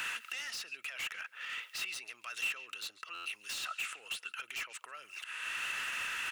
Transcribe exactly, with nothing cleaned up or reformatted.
"There," said Lukashka, seizing him by the shoulders and pulling him with such force that Ergushov groaned.